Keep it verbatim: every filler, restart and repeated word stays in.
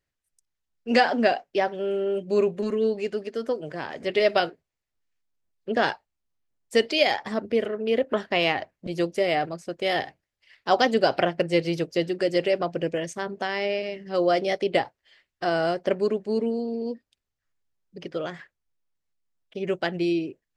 Enggak, enggak. Yang buru-buru gitu-gitu tuh enggak. Jadi emang enggak. Jadi ya hampir mirip lah kayak di Jogja ya. Maksudnya aku kan juga pernah kerja di Jogja juga. Jadi emang benar-benar santai. Hawanya tidak eh, terburu-buru. Begitulah kehidupan di